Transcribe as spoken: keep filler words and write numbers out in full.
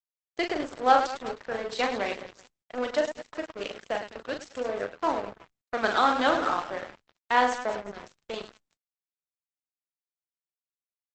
Dickens loved to encourage young writers, and would just as quickly accept a good story or poem from an unknown author as from the most famous.